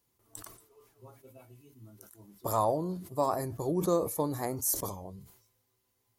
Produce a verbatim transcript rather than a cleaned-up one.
Braun war ein Bruder von Heinz Braun.